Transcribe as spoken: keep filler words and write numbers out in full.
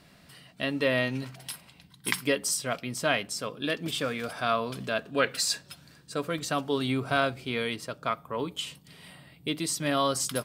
and then it gets wrapped inside. So let me show you how that works. So for example, you have here is a cockroach. It smells the